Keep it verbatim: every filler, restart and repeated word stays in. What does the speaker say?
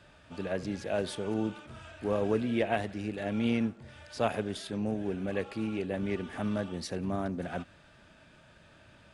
عبد العزيز آل سعود وولي عهده الأمين صاحب السمو الملكي الأمير محمد بن سلمان بن عبد